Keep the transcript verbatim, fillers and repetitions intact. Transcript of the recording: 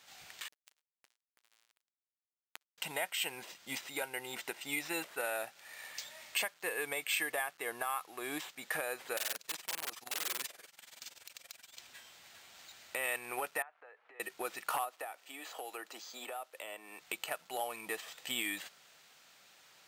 connections you see underneath the fuses, uh, check to make sure that they're not loose, because uh, this one was loose, and what that did was it caused that fuse holder to heat up and it kept blowing this fuse.